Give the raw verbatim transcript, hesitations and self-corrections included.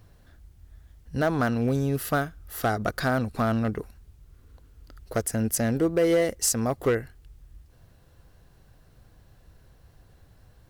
na man wonyifa fa bakan kwan no do kwatenten do bɛyɛ semakor